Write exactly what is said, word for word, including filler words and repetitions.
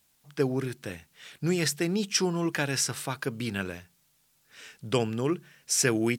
de urâte, nu este niciunul care să facă binele. Domnul se uită